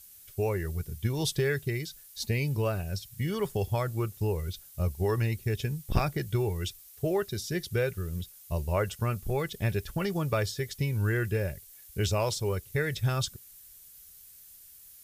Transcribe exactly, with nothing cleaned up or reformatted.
Foyer with a dual staircase, stained glass, beautiful hardwood floors, a gourmet kitchen, pocket doors, four to six bedrooms, a large front porch, and a twenty-one by sixteen rear deck. There's also a carriage house